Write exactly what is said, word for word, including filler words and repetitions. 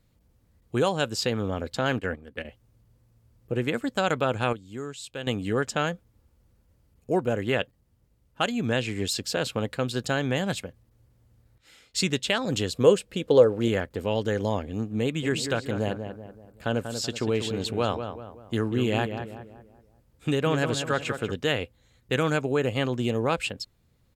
We all have the same amount of time during the day. But have you ever thought about how you're spending your time? Or better yet, how do you measure your success when it comes to time management? See, the challenge is most people are reactive all day long, and maybe you're stuck in that kind of situation as well. You're reactive. They don't have a structure for the day. They don't have a way to handle the interruptions.